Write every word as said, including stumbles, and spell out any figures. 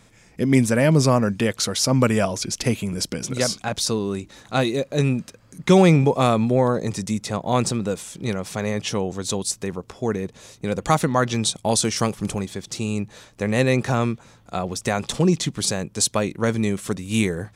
it means that Amazon or Dick's or somebody else is taking this business. Yep, absolutely. Uh, and going uh, more into detail on some of the f- you know financial results that they reported, you know, the profit margins also shrunk from twenty fifteen. Their net income uh, was down twenty-two percent despite revenue for the year